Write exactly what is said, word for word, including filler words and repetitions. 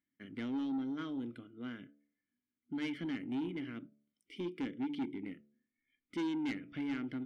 เดี๋ยวเรามาเล่ากันก่อนว่าในขณะนี้นะครับที่เกิดวิกฤตอยู่เนี่ยจีนเนี่ยพยายามทำ